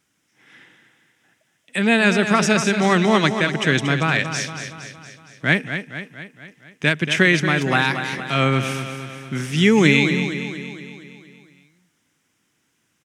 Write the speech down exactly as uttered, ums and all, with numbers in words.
And then as I process it more and more, I'm like, that betrays my bias, right? That betrays my lack of viewing